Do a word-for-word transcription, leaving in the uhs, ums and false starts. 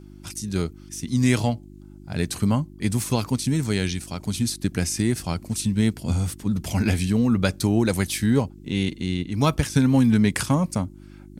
partie de, c'est inhérent à l'être humain. Et donc, il faudra continuer de voyager, il faudra continuer de se déplacer, il faudra continuer de prendre l'avion, le bateau, la voiture. Et, et, et moi, personnellement, une de mes craintes,